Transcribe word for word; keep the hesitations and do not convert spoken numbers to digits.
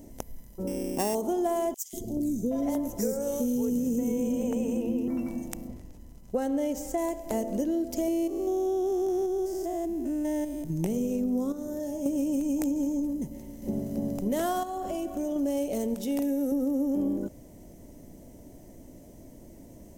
all the lads and girls would sing when they sat at little tables and May wine. Now April, May, and June